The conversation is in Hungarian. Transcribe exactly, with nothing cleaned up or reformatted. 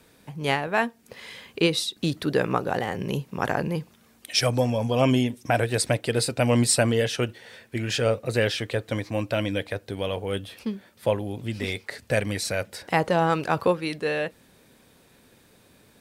nyelve, és így tud önmaga lenni, maradni. És abban van valami, már hogy ezt megkérdezhetem, valami személyes, hogy végülis az első kettő, amit mondtál, mind a kettő valahogy hm. falu, vidék, természet. Hát a, a Covid